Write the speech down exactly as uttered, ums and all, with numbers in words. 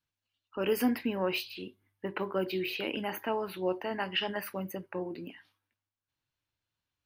"Horyzont miłości wypogodził się i nastało złote, nagrzane słońcem południe."